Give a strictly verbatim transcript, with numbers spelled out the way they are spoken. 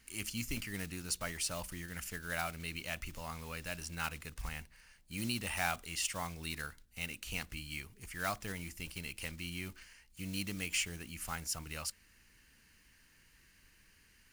if you think you're going to do this by yourself or you're going to figure it out and maybe add people along the way, that is not a good plan. You need to have a strong leader, and it can't be you. If you're out there and you're thinking it can be you, you need to make sure that you find somebody else.